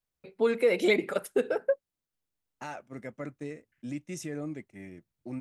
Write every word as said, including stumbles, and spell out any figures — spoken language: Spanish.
pulque de clérigos. Ah, porque aparte, Lit hicieron de que un,